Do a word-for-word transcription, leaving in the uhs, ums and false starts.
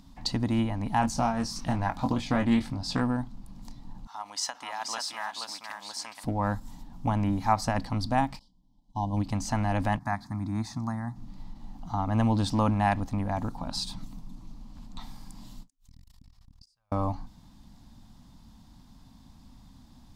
activity and the ad size and that publisher I D from the server. Um, we set the ad listener so we can listen for when the house ad comes back, um, and we can send that event back to the mediation layer. Um, and then we'll just load an ad with a new ad request. So